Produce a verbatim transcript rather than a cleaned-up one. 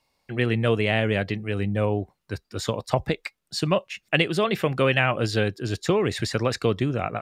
didn't really know the area. I didn't really know the, the sort of topic so much. And it was only from going out as a as a tourist, we said, let's go do that. that.